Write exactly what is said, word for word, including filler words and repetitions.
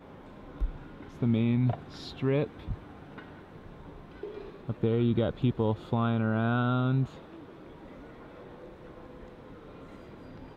It's the main strip. Up there you got people flying around.